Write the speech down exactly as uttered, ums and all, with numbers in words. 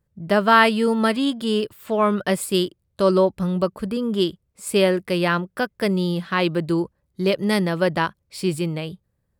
ꯗꯕꯌꯨ ꯃꯔꯤꯒꯤ ꯐꯣꯔꯝ ꯑꯁꯤ ꯇꯣꯂꯣꯞ ꯐꯪꯕ ꯈꯨꯗꯤꯡꯒꯤ ꯁꯦꯜ ꯀꯌꯥꯝ ꯀꯛꯀꯅꯤ ꯍꯥꯏꯕꯗꯨ ꯂꯦꯞꯅꯅꯕꯗ ꯁꯤꯖꯤꯟꯅꯩ꯫